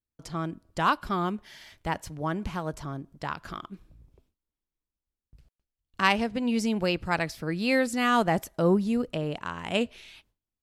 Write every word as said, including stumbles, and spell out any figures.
peloton dot com. That's one peloton dot com. I have been using Ouai products for years now. That's O U A I.